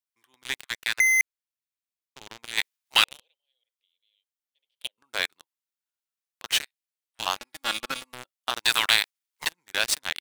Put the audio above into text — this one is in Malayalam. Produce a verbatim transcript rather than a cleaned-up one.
റൂമിലേക്ക് വെക്കാൻ റൂമിലെ കണ്ണുണ്ടായിരുന്നു. പക്ഷെ വാറന്റി നല്ലതല്ലെന്ന് അറിഞ്ഞതോടെ ഞാൻ നിരാശനായി.